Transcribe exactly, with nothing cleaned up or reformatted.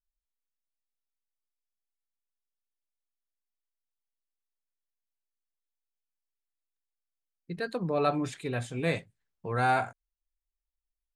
এটা তো বলা মুশকিল আসলে। ওরা